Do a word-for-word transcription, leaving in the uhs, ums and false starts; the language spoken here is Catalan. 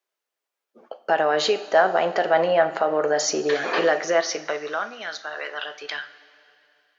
Però Egipte va intervenir en favor de Síria i l'exèrcit babiloni es va haver de retirar.